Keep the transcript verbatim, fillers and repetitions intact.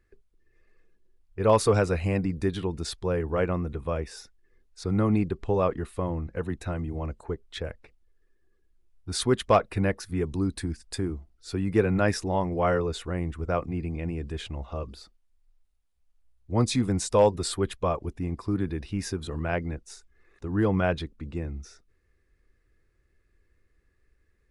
It also has a handy digital display right on the device, so no need to pull out your phone every time you want a quick check. The SwitchBot connects via Bluetooth too, so you get a nice long wireless range without needing any additional hubs. Once you've installed the SwitchBot with the included adhesives or magnets, the real magic begins.